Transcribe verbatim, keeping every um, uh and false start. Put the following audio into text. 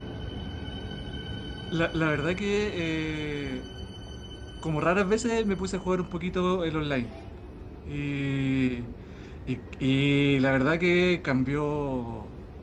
La, la verdad que eh, como raras veces me puse a jugar un poquito el online. Y, y- y la verdad que cambió.